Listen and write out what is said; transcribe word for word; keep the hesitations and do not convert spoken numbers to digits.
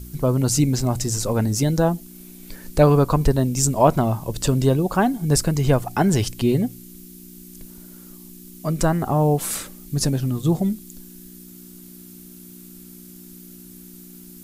Bei Windows sieben ist noch dieses Organisieren da. Darüber kommt ihr dann in diesen Ordner Option Dialog rein. Und jetzt könnt ihr hier auf Ansicht gehen. Und dann auf, müsst ihr mir schon nur suchen,